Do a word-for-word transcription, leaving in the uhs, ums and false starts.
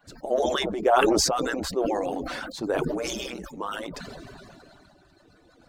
His only begotten Son into the world, so that we might